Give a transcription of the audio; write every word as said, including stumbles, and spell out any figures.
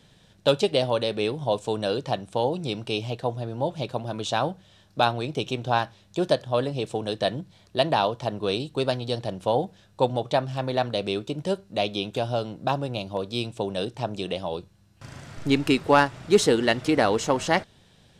Tổ chức Đại hội đại biểu Hội Phụ nữ thành phố nhiệm kỳ hai nghìn không trăm hai mươi mốt đến hai nghìn không trăm hai mươi sáu, bà Nguyễn Thị Kim Thoa, Chủ tịch Hội Liên hiệp Phụ nữ tỉnh, lãnh đạo Thành ủy, Ủy ban nhân dân thành phố cùng một trăm hai mươi lăm đại biểu chính thức đại diện cho hơn ba mươi nghìn hội viên phụ nữ tham dự đại hội. Nhiệm kỳ qua, dưới sự lãnh chỉ đạo sâu sát